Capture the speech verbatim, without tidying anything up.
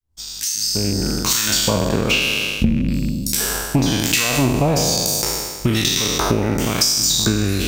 That's why we do it. We need to drive in place. We need to put a core in place. It's big.